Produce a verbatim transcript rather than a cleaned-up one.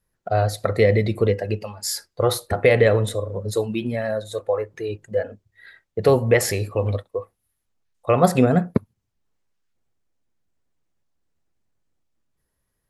eh, seperti ada di kudeta gitu Mas. Terus tapi ada unsur zombinya, unsur politik dan itu best sih kalau menurutku. Kalau Mas gimana?